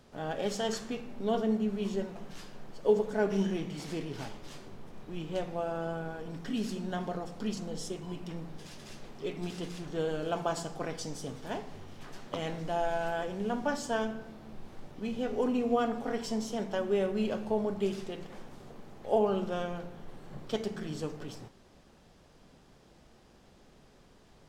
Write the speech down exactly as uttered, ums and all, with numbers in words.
Uh, as I speak, Northern Division overcrowding rate is very high. We have an increasing number of prisoners admitting, admitted to the Lambasa Correction Center. And uh, in Lambasa, we have only one correction center where we accommodated all the categories of prisoners.